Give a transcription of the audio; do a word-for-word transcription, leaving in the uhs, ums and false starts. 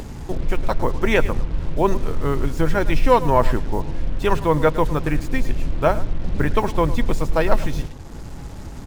Ну, что-то такое. При этом он э, совершает еще одну ошибку тем, что он готов на тридцать тысяч, да, при том, что он типа состоявшийся